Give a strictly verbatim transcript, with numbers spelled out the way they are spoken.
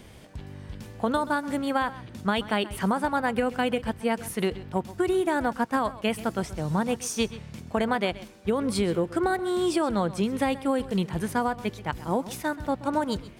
この番組は毎回様々な業界で活躍するトップリーダーの方をゲストとしてお招きし、これまでよんじゅうろくまんにん以上の人材教育に携わってきた青木さんとともに、